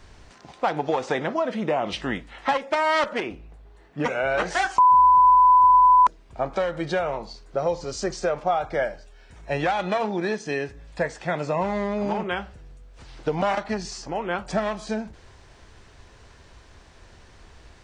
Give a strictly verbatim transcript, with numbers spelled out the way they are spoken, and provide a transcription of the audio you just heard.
Like my boy say, now what if he down the street? Hey, Therapy! Yes. I'm Therapy Jones, the host of the six seven podcast. And y'all know who this is. Texarkana's own. Come on now. DeMarcus. Come on now. Thompson.